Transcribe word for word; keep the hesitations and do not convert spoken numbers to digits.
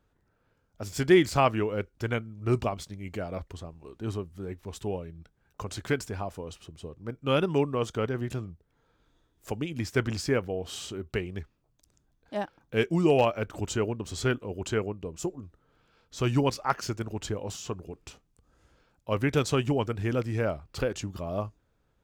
Altså til dels har vi jo, at den her nedbremsning ikke er der på samme måde. Det er jo så, ved jeg ikke, hvor stor en konsekvens det har for os som sådan. Men noget andet måden også gør, det er virkelig formentlig stabilisere vores øh, bane. Ja. Øh, Udover at rotere rundt om sig selv og rotere rundt om solen, så jordens akse, den roterer også sådan rundt. Og i virkeligheden så er jorden, den hælder de her treogtyve grader